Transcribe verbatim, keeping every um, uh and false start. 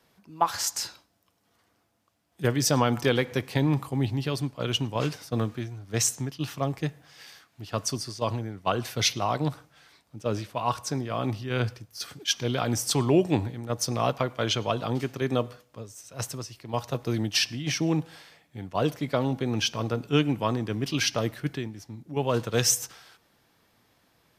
machst. Ja, wie Sie an meinem Dialekt erkennen, komme ich nicht aus dem Bayerischen Wald, sondern bin Westmittelfranke. Mich hat sozusagen in den Wald verschlagen. Und als ich vor achtzehn Jahren hier die Stelle eines Zoologen im Nationalpark Bayerischer Wald angetreten habe, war das Erste, was ich gemacht habe, dass ich mit Schneeschuhen in den Wald gegangen bin und stand dann irgendwann in der Mittelsteighütte in diesem Urwaldrest